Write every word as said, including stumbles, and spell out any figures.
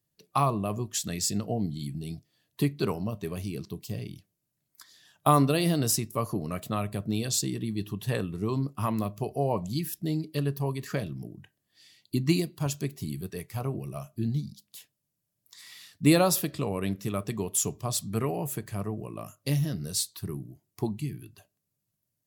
Alla vuxna i sin omgivning tyckte de att det var helt okej. Okay. Andra i hennes situation har knarkat ner sig, rivit hotellrum, hamnat på avgiftning eller tagit självmord. I det perspektivet är Carola unik. Deras förklaring till att det gått så pass bra för Carola är hennes tro på Gud.